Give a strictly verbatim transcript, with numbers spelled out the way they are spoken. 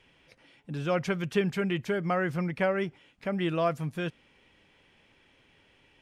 It is I, Trevor Tim, Trinity Trev Murray from the Curry, come to you live from First.